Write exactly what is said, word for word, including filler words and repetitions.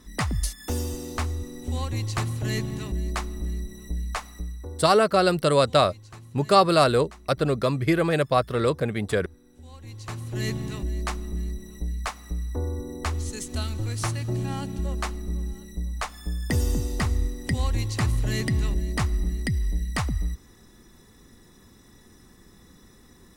చాలా కాలం తరువాత ముకాబలాలో అతను గంభీరమైన పాత్రలో కనిపించారు.